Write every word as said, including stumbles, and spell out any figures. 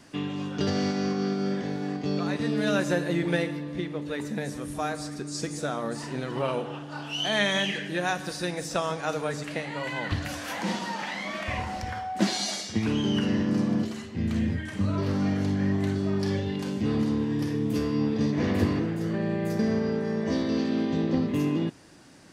I didn't realize that you make people play tennis for five to six hours in a row, and you have to sing a song, otherwise you can't go home.